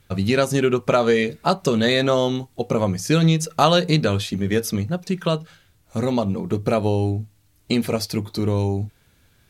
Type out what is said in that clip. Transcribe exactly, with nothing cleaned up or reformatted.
výrazně do dopravy, a to nejenom opravami silnic, ale i dalšími věcmi, například hromadnou dopravou, infrastrukturou,